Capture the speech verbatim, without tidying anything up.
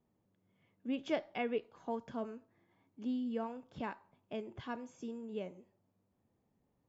Richard Eric Holttum Lee Yong Kiat and Tham Sien Yen